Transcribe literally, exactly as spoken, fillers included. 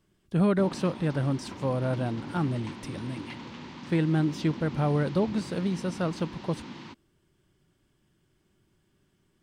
Du hörde också ledarhundsföraren Anneli Telning. Filmen Superpower Dogs visas alltså på Kos-